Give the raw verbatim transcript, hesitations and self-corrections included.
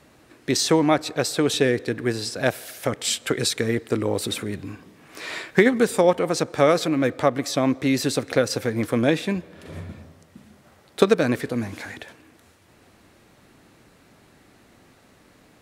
be so much associated with his efforts to escape the laws of Sweden. He will be thought of as a person who made public some pieces of classified information to the benefit of mankind.